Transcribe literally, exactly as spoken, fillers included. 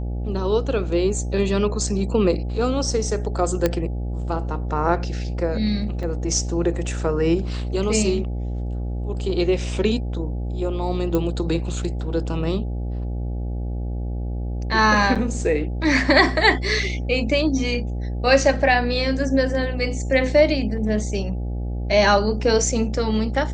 Da outra vez, eu já não consegui comer. Eu não sei se é por causa daquele vatapá que fica hum. aquela textura que eu te falei. E eu não Sim. sei porque ele é frito e eu não me dou muito bem com fritura também. Ah, não sei. Entendi. Poxa, pra mim é um dos meus alimentos preferidos, assim. É algo que eu sinto muita